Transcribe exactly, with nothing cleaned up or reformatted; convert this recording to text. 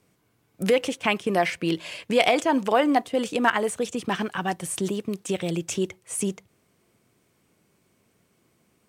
wirklich kein Kinderspiel. Wir Eltern wollen natürlich immer alles richtig machen, aber das Leben, die Realität sieht